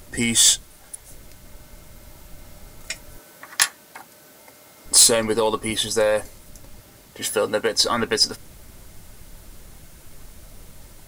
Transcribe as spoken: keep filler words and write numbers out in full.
Peace. Same with all the pieces there. Just filling the bits on the bits of the